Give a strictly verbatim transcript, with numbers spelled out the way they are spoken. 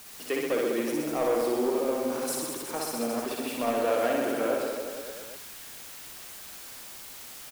nicht denkbar gewesen, aber so ähm, hat es gut gepasst und dann habe ich mich mal da reingehört.